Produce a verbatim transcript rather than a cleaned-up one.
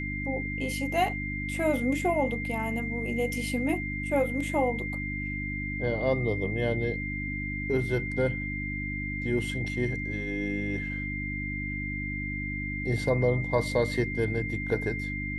Bu işi de çözmüş olduk yani bu iletişimi çözmüş olduk. E, anladım. Yani özetle diyorsun ki e, insanların hassasiyetlerine dikkat et.